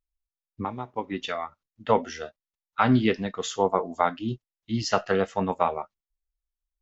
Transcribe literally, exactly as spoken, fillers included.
Mama powiedziała: dobrze, ani jednego słowa uwagi i zatelefonowała.